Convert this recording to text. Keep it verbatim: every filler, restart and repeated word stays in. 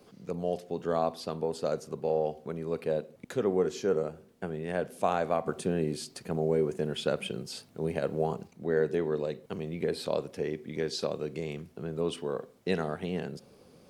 the multiple drops on both sides of the ball. When you look at coulda, woulda, shoulda, I mean, you had five opportunities to come away with interceptions, and we had one where they were like, I mean, you guys saw the tape, you guys saw the game. I mean, those were in our hands.